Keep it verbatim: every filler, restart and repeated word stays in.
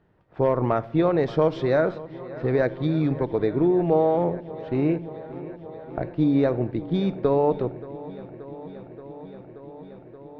Formaciones óseas, se ve aquí un poco de grumo, ¿sí? Aquí algún piquito, otro